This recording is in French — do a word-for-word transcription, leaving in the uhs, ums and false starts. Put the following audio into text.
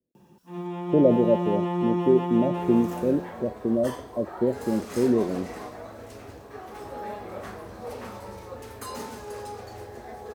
Collaborateurs: notez Marc et Michel, personnages, acteurs qui ont créé le rôle.